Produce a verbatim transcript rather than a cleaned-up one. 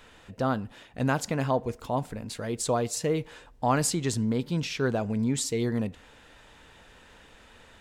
done. And that's going to help with confidence, right? So I'd say, honestly, just making sure that when you say you're going to